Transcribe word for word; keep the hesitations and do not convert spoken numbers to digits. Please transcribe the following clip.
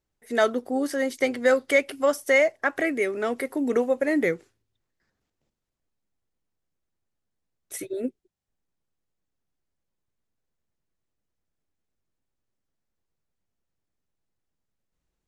Final do curso, a gente tem que ver o que que você aprendeu, não o que que o grupo aprendeu. Sim,